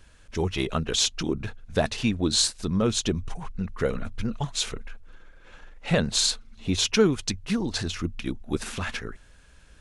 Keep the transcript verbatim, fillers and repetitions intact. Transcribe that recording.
Georgie understood that he was the most important grown-up in Oxford. Hence, he strove to gild his rebuke with flattery.